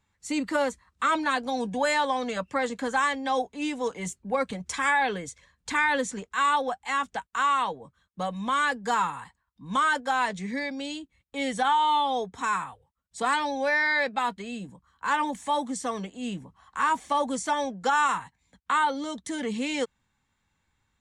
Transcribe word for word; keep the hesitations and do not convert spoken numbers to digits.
See, because I'm not going to dwell on the oppression, because I know evil is working tireless, tirelessly, hour after hour. But my God, my God, you hear me, is all power. So I don't worry about the evil. I don't focus on the evil. I focus on God. I look to the hill.